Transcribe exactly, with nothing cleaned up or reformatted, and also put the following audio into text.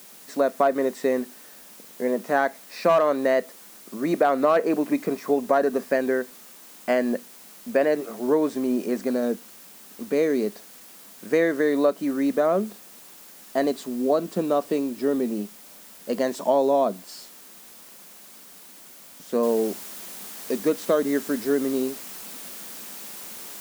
Slept five minutes in. You're in attack. Shot on net. Rebound not able to be controlled by the defender. And Bennett Rosemy is going to bury it. Very, very lucky rebound. And it's one to nothing Germany against all odds. So, a good start here for Germany.